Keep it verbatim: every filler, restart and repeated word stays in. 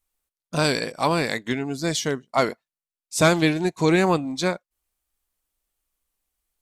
Abi, ama ya günümüzde şöyle abi sen verini koruyamadınca